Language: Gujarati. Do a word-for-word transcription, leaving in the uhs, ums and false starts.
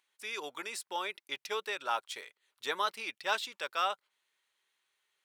થી ઓગણીસ પોઈન્ટ ઇઠ્યોતેર લાખ છે, જેમાંથી અઠ્યાસી ટકા